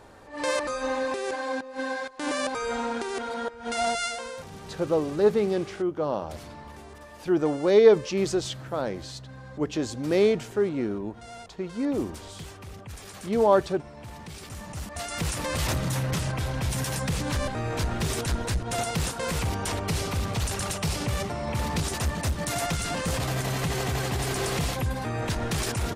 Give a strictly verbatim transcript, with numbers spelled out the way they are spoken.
To the living and true God, through the way of Jesus Christ, which is made for you to use. You are to